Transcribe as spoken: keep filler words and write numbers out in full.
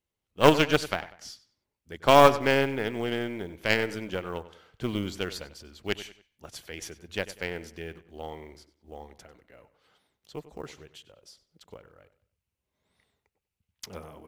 Those are just facts. They cause men and women and fans in general to lose their senses, which, let's face it, the Jets fans did long, long time ago. So of course Rich does. That's quite all right. Uh,